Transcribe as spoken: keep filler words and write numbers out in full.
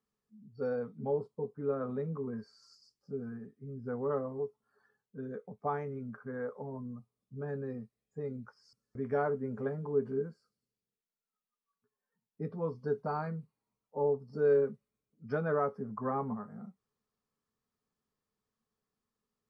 the most popular linguists uh, in the world, uh, opining uh, on many things regarding languages. It was the time of the generative grammar. Yeah?